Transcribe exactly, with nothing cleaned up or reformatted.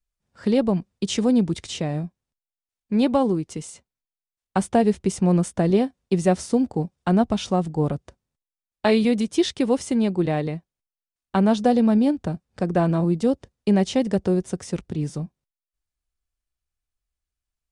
хлебом и чего-нибудь к чаю. Не балуйтесь. Оставив письмо на столе и взяв сумку, она пошла в город. А ее детишки вовсе не гуляли. Она ждали момента, когда она уйдет, и начать готовиться к сюрпризу.